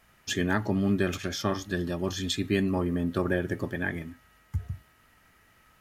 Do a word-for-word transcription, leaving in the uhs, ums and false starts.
Funcionà com un dels ressorts del llavors incipient moviment obrer de Copenhaguen.